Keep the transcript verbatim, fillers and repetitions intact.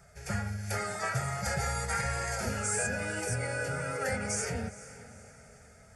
He sees you and he sees